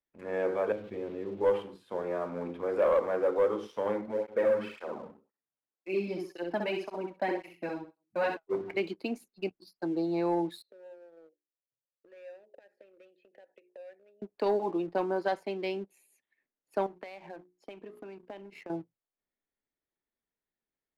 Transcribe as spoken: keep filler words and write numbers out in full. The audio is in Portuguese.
É, vale a pena. Eu gosto de sonhar muito, mas, mas agora eu sonho com o pé no chão. Isso, eu também sou muito pé no chão. Eu acredito em signos também. Eu sou leão com ascendente em Capricórnio e em touro, então meus ascendentes são terra. Sempre fui muito pé no chão.